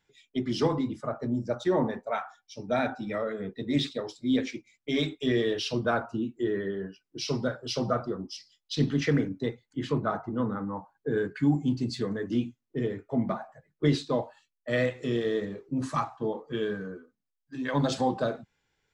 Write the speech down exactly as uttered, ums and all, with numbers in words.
episodi di fraternizzazione tra soldati eh, tedeschi, austriaci e eh, soldati, eh, solda soldati russi. Semplicemente i soldati non hanno eh, più intenzione di eh, combattere. Questo è eh, un fatto, eh, è una svolta